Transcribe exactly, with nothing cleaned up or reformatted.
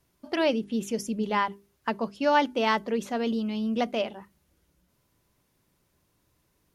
Otro edificio similar acogió al Teatro Isabelino en Inglaterra.